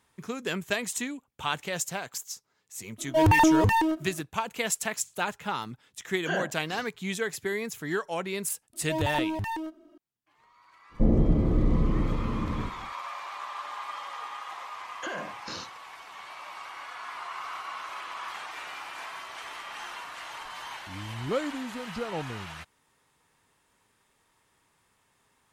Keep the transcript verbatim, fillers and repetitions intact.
Include them thanks to Podcast Texts. Seem too good to be true? Visit podcast texts dot com to create a more dynamic user experience for your audience today. Ladies and gentlemen,